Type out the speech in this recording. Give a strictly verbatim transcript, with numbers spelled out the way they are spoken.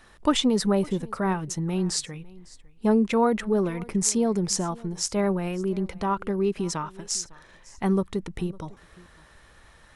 Pushing his way through the crowds in Main Street, young George Willard concealed himself in the stairway leading to Doctor Reefy's office and looked at the people.